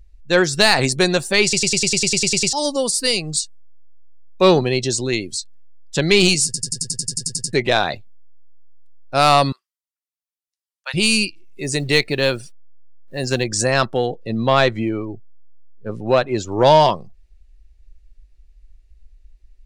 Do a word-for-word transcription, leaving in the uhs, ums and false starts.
There's that. He's been the face. All of those things. Boom, and he just leaves. To me, he's the guy. Um, but he is indicative as an example, in my view, of what is wrong